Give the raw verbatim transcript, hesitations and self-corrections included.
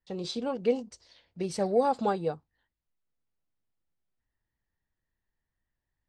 عشان يشيلوا الجلد بيسووها في ميه.